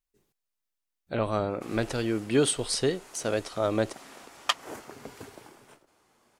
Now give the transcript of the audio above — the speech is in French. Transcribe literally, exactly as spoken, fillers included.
Alors un matériau biosourcé, ça va être un matériau